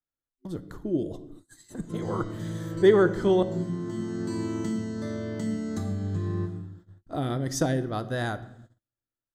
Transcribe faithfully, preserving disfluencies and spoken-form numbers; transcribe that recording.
Those are cool. they were they were cool. Uh, I'm excited about that.